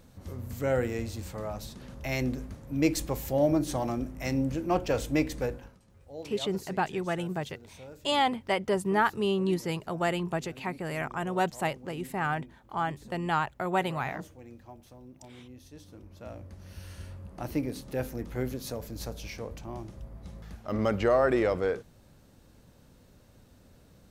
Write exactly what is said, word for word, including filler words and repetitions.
Very easy for us, and mixed performance on them, and not just mixed, but all the about your wedding budget. And that does not mean using a wedding budget calculator on a website that you found on the Knot or Wedding Wire. Wedding comps on, on the new system, so I think it's definitely proved itself in such a short time. A majority of it